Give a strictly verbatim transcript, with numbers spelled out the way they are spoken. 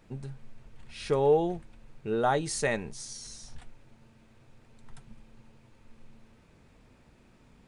show license.